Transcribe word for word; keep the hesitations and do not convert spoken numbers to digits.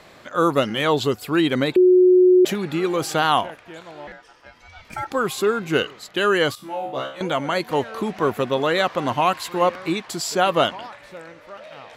Irvin nails a three to make two De La Salle. Cooper surges. Darius Moba into Michael Cooper for the layup, and the Hawks go up eight to seven.